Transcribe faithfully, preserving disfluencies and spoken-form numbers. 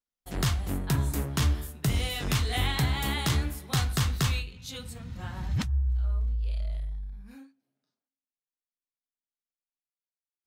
Babylands, one, two, three, Chilton Park. Oh yeah.